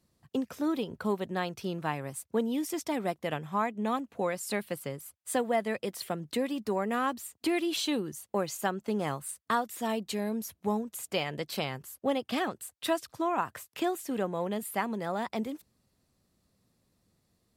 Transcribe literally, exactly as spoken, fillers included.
including COVID nineteen virus, when use is directed on hard, non-porous surfaces. So whether it's from dirty doorknobs, dirty shoes, or something else, outside germs won't stand a chance. When it counts, trust Clorox. Kill Pseudomonas, Salmonella, and infections.